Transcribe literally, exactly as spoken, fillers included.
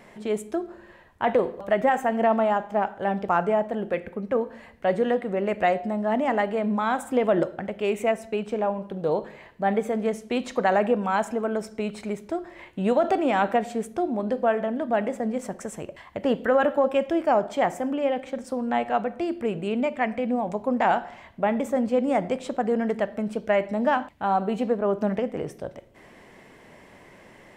చేస్తూ అటు ప్రజా సంగ్రామ యాత్ర లాంటి పాదయాత్రలు పెట్టుకుంటూ ప్రజల్లోకి వెళ్ళే ప్రయత్నం కానీ, అలాగే మాస్ లెవెల్లో అంటే కేసీఆర్ స్పీచ్ ఎలా ఉంటుందో బండి సంజయ్ స్పీచ్ కూడా అలాగే మాస్ లెవెల్లో స్పీచ్లు ఇస్తూ యువతని ఆకర్షిస్తూ ముందుకు వెళ్ళడంలో బండి సంజయ్ సక్సెస్ అయ్యారు. అయితే ఇప్పటి వరకు ఒకేతూ ఇక వచ్చే అసెంబ్లీ ఎలక్షన్స్ ఉన్నాయి కాబట్టి ఇప్పుడు దీన్నే కంటిన్యూ అవ్వకుండా బండి సంజయ్ని అధ్యక్ష పదవి నుండి తప్పించే ప్రయత్నంగా బీజేపీ ప్రభుత్వం ఉన్నట్టుగా తెలుస్తోంది.